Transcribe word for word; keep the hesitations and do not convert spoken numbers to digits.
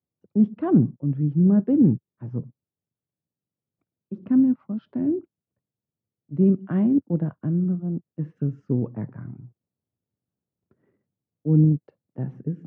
nicht kann und wie ich nun mal bin. Also, ich kann mir vorstellen, dem einen oder anderen ist es so ergangen. Und das ist